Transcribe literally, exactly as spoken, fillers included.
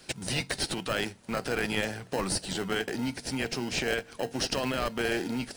wikt tutaj na terenie Polski, żeby nikt nie czuł się opuszczony, aby nikt